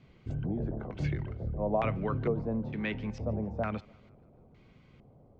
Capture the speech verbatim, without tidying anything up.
music comes here with. A lot of work goes into making something that sounds